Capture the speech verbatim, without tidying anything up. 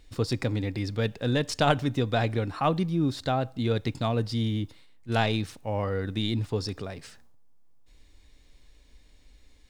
for Sikh communities. But uh, let's start with your background. How did you start your technology life or the InfoSikh life?